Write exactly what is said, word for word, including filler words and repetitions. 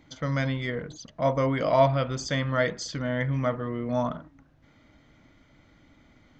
for many years, although we all have the same rights to marry whomever we want.